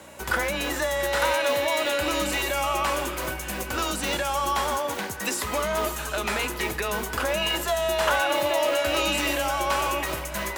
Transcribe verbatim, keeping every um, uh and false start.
Crazy, I don't wanna lose it all, lose it all. This world will make you go crazy.